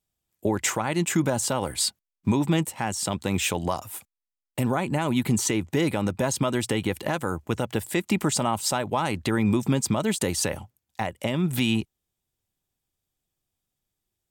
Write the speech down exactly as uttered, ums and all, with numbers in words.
or tried and true bestsellers, Movement has something she'll love. And right now you can save big on the best Mother's Day gift ever with up to fifty percent off site-wide during Movement's Mother's Day sale at M V.